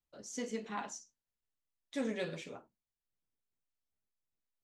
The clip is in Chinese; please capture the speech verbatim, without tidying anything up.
City Pass，就是这个是吧？